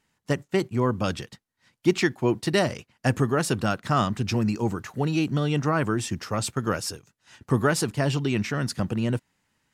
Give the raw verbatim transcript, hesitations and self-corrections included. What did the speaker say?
that fit your budget. Get your quote today at Progressive dot com to join the over twenty-eight million drivers who trust Progressive. Progressive Casualty Insurance Company and